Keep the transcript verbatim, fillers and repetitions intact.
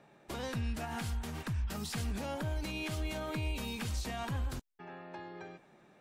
问吧，好想和你拥有一个家。